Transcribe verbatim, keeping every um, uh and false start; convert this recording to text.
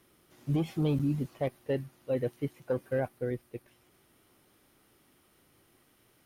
This may be detected by the physical characteristics.